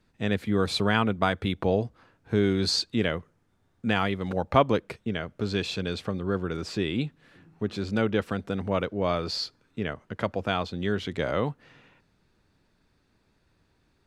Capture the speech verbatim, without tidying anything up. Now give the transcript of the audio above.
And if you are surrounded by people whose, you know, now even more public, you know, position is from the river to the sea, which is no different than what it was, you know, a couple thousand years ago.